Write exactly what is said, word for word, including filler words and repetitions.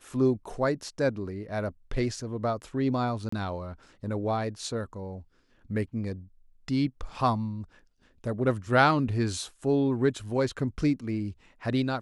flew quite steadily at a pace of about three miles an hour in a wide circle, making a deep hum that would have drowned his full, rich voice completely had he not